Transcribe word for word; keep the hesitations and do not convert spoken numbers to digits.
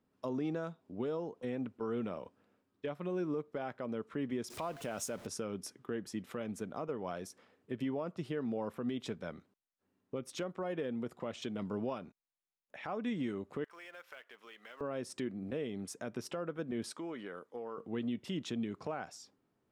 Alina, Will, and Bruno. Definitely look back on their previous podcast episodes, Grapeseed Friends and otherwise, if you want to hear more from each of them. Let's jump right in with question number one. How do you quickly and effectively memorize student names at the start of a new school year or when you teach a new class?